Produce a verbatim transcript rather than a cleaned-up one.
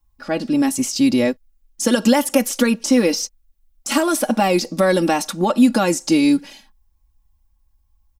incredibly messy studio. So look, let's get straight to it. Tell us about Verlinvest, what you guys do.